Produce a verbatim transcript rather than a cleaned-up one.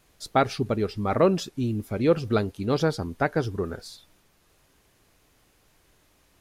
Les parts superiors marrons i inferiors blanquinoses amb taques brunes.